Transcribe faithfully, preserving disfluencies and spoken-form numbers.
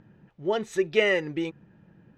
once again being